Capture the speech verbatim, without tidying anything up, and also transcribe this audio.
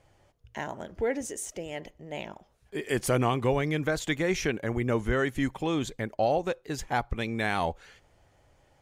Alan, where does it stand now? It's an ongoing investigation, and we know very few clues, and all that is happening now